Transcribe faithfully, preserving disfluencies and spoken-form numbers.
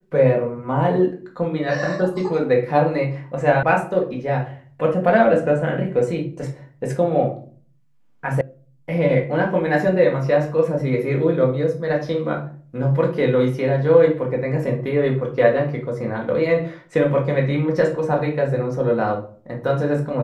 súper mal combinar tantos tipos de carne, o sea, pasto y ya. Por separado las cosas son ricos, sí. Entonces, es como eh, una combinación de demasiadas cosas y decir, uy, lo mío es mera chimba, no porque lo hiciera yo y porque tenga sentido y porque hayan que cocinarlo bien, sino porque metí muchas cosas ricas en un solo lado. Entonces es como